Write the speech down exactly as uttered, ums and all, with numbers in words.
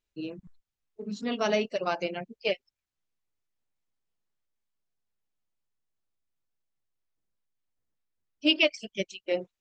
Original वाला ही करवा देना, ठीक है। ठीक है ठीक है ठीक है।